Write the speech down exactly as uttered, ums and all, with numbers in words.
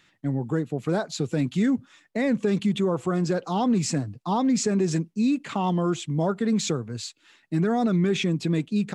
and we're grateful for that. So thank you. And thank you to our friends at OmniSend. OmniSend is an e-commerce marketing service, and they're on a mission to make e-commerce